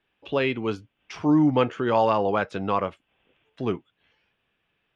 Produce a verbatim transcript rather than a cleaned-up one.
played was true Montreal Alouettes and not a fluke.